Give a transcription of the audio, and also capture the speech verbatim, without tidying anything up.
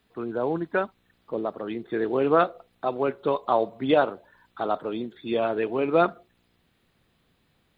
comunidad única, con la provincia de Huelva, ha vuelto a obviar a la provincia de Huelva